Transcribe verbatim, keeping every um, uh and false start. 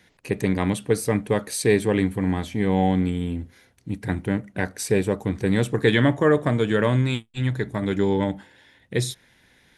que tengamos pues tanto acceso a la información y, y tanto acceso a contenidos, porque yo me acuerdo cuando yo era un niño que cuando yo